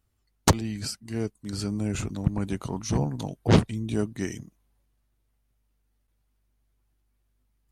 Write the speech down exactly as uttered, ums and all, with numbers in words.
Please get me the National Medical Journal of India game.